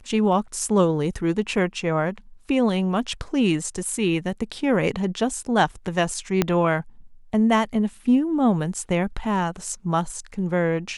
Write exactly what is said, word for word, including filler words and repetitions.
She walked slowly through the churchyard, feeling much pleased to see that the curate had just left the vestry door, and that in a few moments their paths must converge.